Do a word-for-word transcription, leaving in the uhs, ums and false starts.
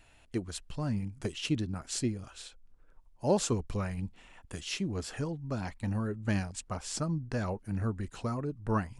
It was plain that she did not see us. Also plain that she was held back in her advance by some doubt in her beclouded brain.